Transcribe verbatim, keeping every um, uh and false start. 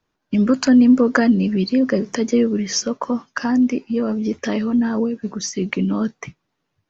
Imbuto n'imboga ni ibiribwa bitajya bibura isoko kandi iyo wabyitayeho nawe bigusiga inote